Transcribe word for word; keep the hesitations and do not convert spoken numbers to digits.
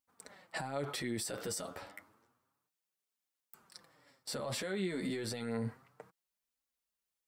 how to set this up. So I'll show you using